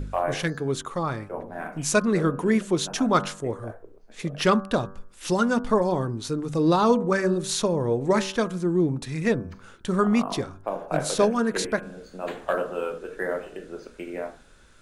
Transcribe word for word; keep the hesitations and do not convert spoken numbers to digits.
Mashenka was crying, and suddenly her grief was too much for her. She jumped up, flung up her arms, and with a loud wail of sorrow rushed out of the room to him, to her Mitya, and so unexpected. Another part of the, the triage is this Wikipedia.